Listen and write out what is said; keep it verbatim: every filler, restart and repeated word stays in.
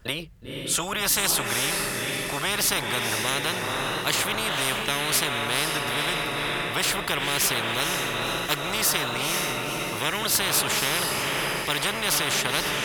सूर्य से सुग्रीव, कुबेर से गंधमादन, अश्विनी देवताओं से मैंदद्विविद, विश्वकर्मा से नंद, अग्नि से नील, वरुण से सुषेण, पर्जन्य से शरद,